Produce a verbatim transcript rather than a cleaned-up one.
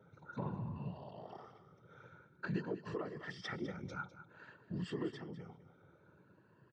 그리고 쿨하게 다시 자리에 앉아 웃음을 참으며